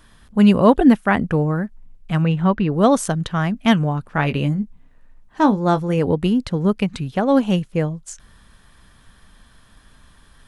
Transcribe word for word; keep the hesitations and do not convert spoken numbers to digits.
When you open the front door, and we hope you will sometime, and walk right in, how lovely it will be to look into yellow hayfields.